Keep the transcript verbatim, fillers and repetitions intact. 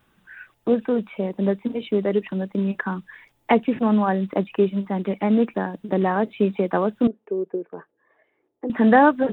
Usu che the Latin issue that from the Tinika Active Non-Violence Education Center and Nikla the large che that was some to to and Thanda